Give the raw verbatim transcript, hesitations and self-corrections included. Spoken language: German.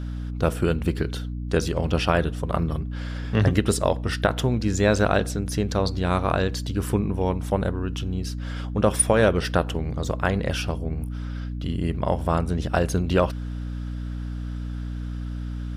dafür entwickelt, der sich auch unterscheidet von anderen. Mhm. Dann gibt es auch Bestattungen, die sehr, sehr alt sind, zehntausend Jahre alt, die gefunden wurden von Aborigines, und auch Feuerbestattungen, also Einäscherungen, die eben auch wahnsinnig alt sind, die auch